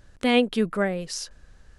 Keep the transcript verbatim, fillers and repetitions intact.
Thank you, Grace.